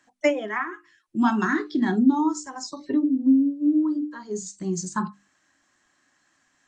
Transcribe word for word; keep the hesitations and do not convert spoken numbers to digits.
Operar uma máquina, nossa, ela sofreu muita resistência, sabe.